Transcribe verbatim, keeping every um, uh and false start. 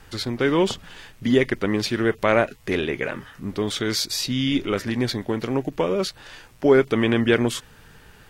sesenta y dos, vía que también sirve para Telegram. Entonces, si las líneas se encuentran ocupadas, puede también enviarnos